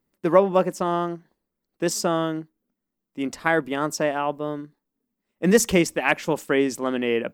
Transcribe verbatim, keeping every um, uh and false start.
the Rebel Bucket song, this song, the entire Beyonce album. In this case, the actual phrase lemonade